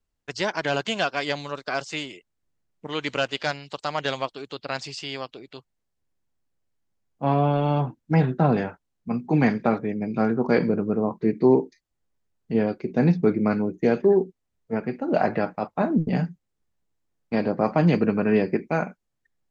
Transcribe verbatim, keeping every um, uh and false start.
Kerja ada lagi nggak Kak yang menurut Kak Arsi perlu diperhatikan, terutama dalam waktu itu, transisi waktu itu? eh Mental ya, menurutku mental sih. Mental itu kayak bener-bener waktu itu ya kita nih sebagai manusia tuh ya kita nggak ada apa-apanya, nggak ada apa-apanya bener-bener ya kita